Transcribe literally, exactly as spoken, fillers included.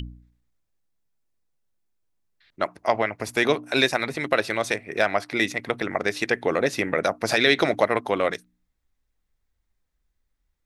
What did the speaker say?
No, ah, bueno, pues te digo, el de Sanar sí me pareció, no sé, y además que le dicen creo que el mar de siete colores, y en verdad, pues ahí le vi como cuatro colores.